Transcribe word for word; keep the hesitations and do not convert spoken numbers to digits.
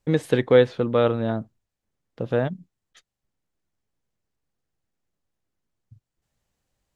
ميستري كويس في البايرن يعني. انت فاهم.